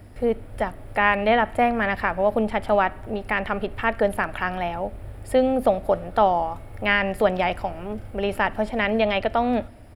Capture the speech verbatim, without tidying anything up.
คือจากการได้รับแจ้งมานะคะเพราะว่าคุณชัชวัฒน์มีการทำผิดพลาดเกินสามครั้งแล้วซึ่งส่งผลต่องานส่วนใหญ่ของบริษัทเพราะฉะนั้นยังไงก็ต้อง